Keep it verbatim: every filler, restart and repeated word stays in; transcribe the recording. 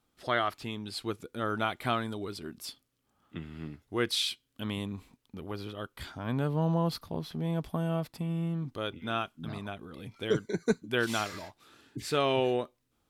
playoff teams with, or not counting the Wizards, mm-hmm. which, I mean, the Wizards are kind of almost close to being a playoff team, but not, no. I mean, not really. They're, they're not at all. So